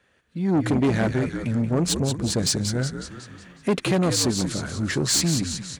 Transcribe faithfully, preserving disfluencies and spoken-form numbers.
You can be happy in once more possessing her. It cannot signify who shall see.